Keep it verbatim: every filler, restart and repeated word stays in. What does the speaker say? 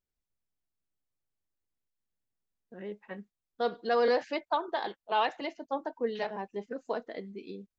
طيب حلو. طب لو لفيت طنطا، لو عايز تلف طنطا كلها هتلفيه في وقت قد ايه؟